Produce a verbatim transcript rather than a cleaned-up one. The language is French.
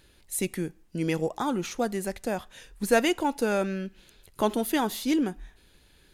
c'est que, numéro un, le choix des acteurs. Vous savez, quand, euh, quand on fait un film,